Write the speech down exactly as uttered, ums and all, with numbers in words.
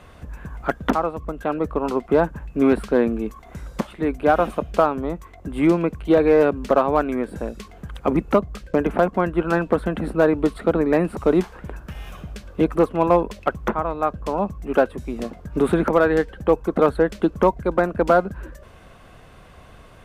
अठारह सौ पंचानवे करोड़ रुपया निवेश करेंगी। पिछले ग्यारह सप्ताह में जियो में किया गया बढ़ावा निवेश है। अभी तक पच्चीस पॉइंट शून्य नौ परसेंट हिस्सेदारी बेचकर रिलायंस करीब एक दशमलव अठारह लाख करोड़ जुटा चुकी है। दूसरी खबर आ रही है टिकटॉक की तरफ से। टिकटॉक के बैन के बाद